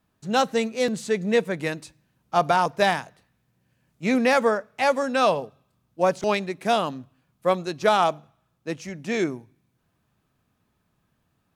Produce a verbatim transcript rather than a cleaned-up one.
There's nothing insignificant about that. You never, ever know what's going to come from the job that you do